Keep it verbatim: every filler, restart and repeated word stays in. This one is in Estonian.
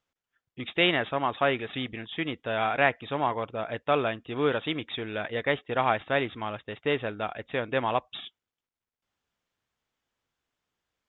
Üks teine samas haiglas viibinud sünnitaja rääkis omakorda, et talle anti võõras imiksülle ja kästi raha eest välismaalaste eest teeselda, et see on tema laps.